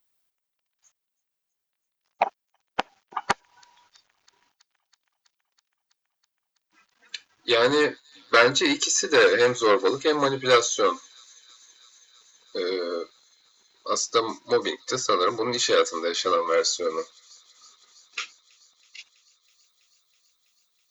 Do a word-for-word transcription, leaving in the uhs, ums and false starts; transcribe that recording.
Yani bence ikisi de hem zorbalık hem manipülasyon. Ee, aslında mobbing de sanırım bunun iş hayatında yaşanan versiyonu.